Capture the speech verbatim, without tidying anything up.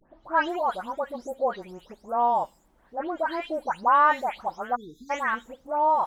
ครั้งที่มึงออกจากห้องประชุมกูโกรธอย่างนี้ทุกรอบแล้วมึงจะให้กูกลับบ้านแดกของอร่อยแม่น้ำทุกรอบ